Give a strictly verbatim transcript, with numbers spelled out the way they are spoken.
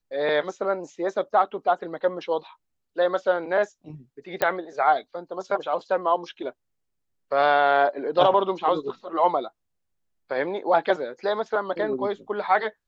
آه، مثلا السياسه بتاعته بتاعت المكان مش واضحه، تلاقي مثلا الناس مم. بتيجي تعمل ازعاج، فانت مثلا مش عاوز تعمل معاهم مشكله، فالاداره صح، برضو مش عاوزه حلو جدا. تخسر العملاء، فاهمني؟ وهكذا. تلاقي مثلا مكان حلو كويس جدا. وكل حاجه،